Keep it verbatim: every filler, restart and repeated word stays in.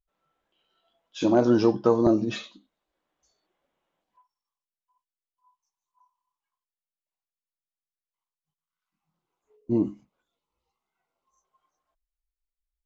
Tinha mais um jogo que tava na lista. Hum.